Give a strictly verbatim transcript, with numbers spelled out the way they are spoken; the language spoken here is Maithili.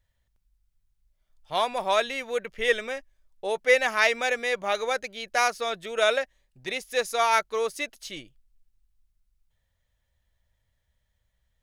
हम हॉलीवुड फिल्म "ओपेनहाइमर"मे भगवद गीतासँ जुड़ल दृश्यसँ आक्रोशित छी।